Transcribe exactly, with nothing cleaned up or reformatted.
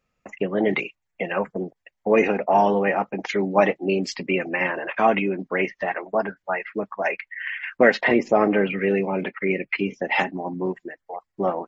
masculinity, you know, from boyhood all the way up and through what it means to be a man and how do you embrace that and what does life look like? Whereas Penny Saunders really wanted to create a piece that had more movement, more flow,